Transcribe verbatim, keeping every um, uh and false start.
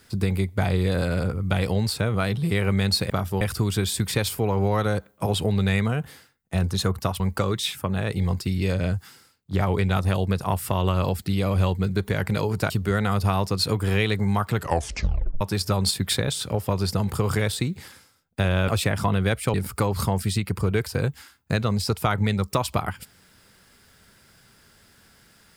denk ik bij, uh, bij ons. Hè. Wij leren mensen waarvoor echt hoe ze succesvoller worden als ondernemer. En het is ook tas van een coach. Van hè, iemand die uh, jou inderdaad helpt met afvallen. Of die jou helpt met beperkende overtuiging. Je burn-out haalt. Dat is ook redelijk makkelijk af. Wat is dan succes? Of wat is dan progressie? Uh, als jij gewoon een webshop je verkoopt gewoon fysieke producten. Hè, dan is dat vaak minder tastbaar.